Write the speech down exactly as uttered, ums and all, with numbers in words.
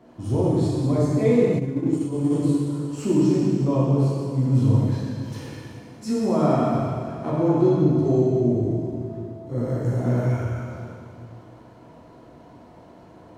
Os homens, mas entre os homens surgem novas ilusões. De uma, abordando um pouco uh,